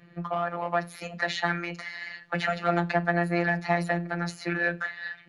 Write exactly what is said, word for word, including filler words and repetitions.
arról, vagy szinte semmit, hogy hogy vannak ebben az élethelyzetben a szülők.